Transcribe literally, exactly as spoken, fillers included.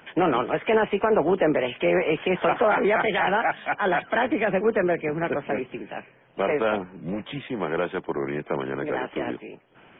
No, no, no es que nací cuando Gutenberg, es que, es que estoy todavía pegada a las prácticas de Gutenberg, que es una cosa distinta. Marta, muchísimas gracias por venir esta mañana. Gracias a ti.